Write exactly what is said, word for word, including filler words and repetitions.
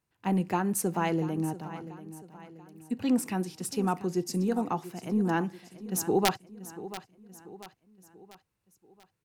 eine ganze Weile länger dauern. Übrigens kann sich das Thema Positionierung auch verändern. Das beobachten